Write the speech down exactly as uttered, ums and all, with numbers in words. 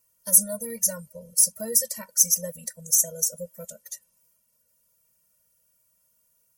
As another example, suppose a tax is levied on the sellers of a product.